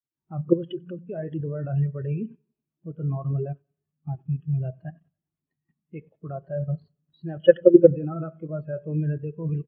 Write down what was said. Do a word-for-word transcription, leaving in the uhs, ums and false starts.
आपको बस टिकटॉक की आईडी दोबारा डालनी पड़ेगी, वो तो नॉर्मल है, पाँच मिनट में हो जाता है, एक कोड आता है बस। स्नैपचैट का भी कर देना अगर आपके पास है तो, मेरा देखो बिल्कुल